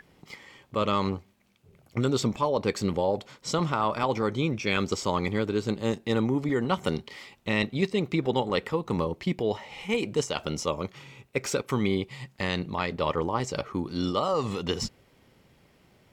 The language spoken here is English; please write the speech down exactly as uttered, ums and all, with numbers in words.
But um, and then there's some politics involved. Somehow Al Jardine jams a song in here that isn't in, in a movie or nothing. And you think people don't like Kokomo. People hate this effing song, except for me and my daughter Liza, who love this